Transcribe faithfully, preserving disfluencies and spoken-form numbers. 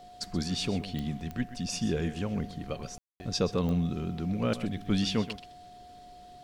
exposition qui débute ici à Évian et qui va rester un certain nombre de, de mois. C'est une exposition qui